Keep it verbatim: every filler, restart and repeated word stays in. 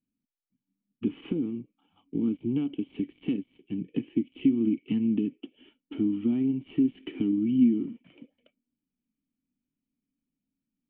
The film was not a success and effectively ended Purviance's career.